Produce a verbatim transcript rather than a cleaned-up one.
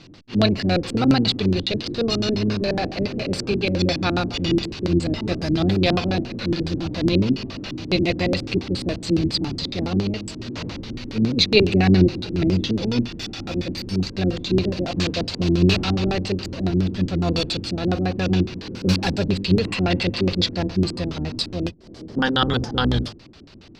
Moin Knöpfler, ich bin Geschäftsführerin der F S G GmbH und bin seit ca. neun Jahren in diesem Unternehmen. Den F S gibt es seit siebenundzwanzig Jahren jetzt. Ich gehe gerne mit Menschen um, aber das muss, glaube ich, jeder, der auch in der Gastronomie arbeitet. Ich bin von Hause Sozialarbeiterin und einfach die Vielfalt der Tätigkeiten ist sehr reizvoll. Mein Name ist Daniel.